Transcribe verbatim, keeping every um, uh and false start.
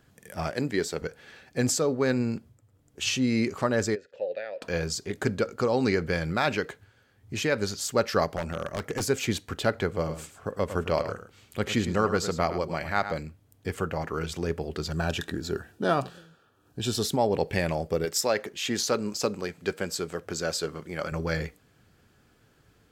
uh, envious of it. And so when she, Carnese is called out as it could could only have been magic, she had this sweat drop on her, like as if she's protective of her, of her daughter. Like she's, she's nervous, nervous about, about what might happen, happen if her daughter is labeled as a magic user. No. It's just a small little panel, but it's like she's sudden, suddenly defensive or possessive, you know, in a way.